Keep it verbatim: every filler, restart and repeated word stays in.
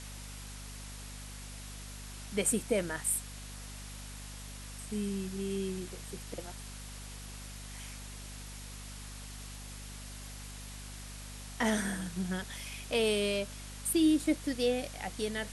De sistemas. Sí, de sistemas. Ajá. Eh, sí, yo estudié aquí en Argentina